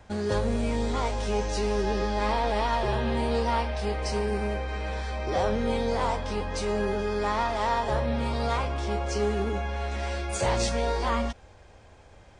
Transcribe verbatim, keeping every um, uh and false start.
Love me like you do, la la. Love me like you do. Love me like you do, la la. Love me like you do. Touch me like